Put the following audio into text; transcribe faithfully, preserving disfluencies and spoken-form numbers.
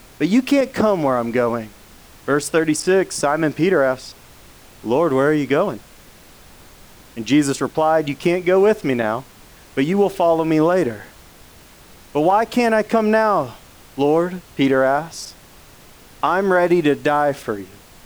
but you can't come where I'm going. Verse thirty-six, Simon Peter asks, Lord, where are you going? And Jesus replied, you can't go with me now, but you will follow me later. But why can't I come now, Lord? Peter asks. I'm ready to die for you.